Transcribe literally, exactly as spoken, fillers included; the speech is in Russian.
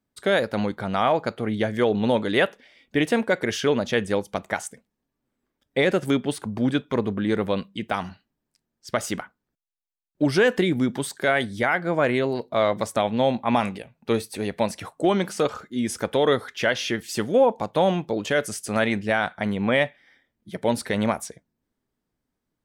Это мой канал, который я вел много лет, перед тем, как решил начать делать подкасты. Этот выпуск будет продублирован и там. Спасибо. Уже три выпуска я говорил э, в основном о манге, то есть о японских комиксах, из которых чаще всего потом получается сценарий для аниме японской анимации.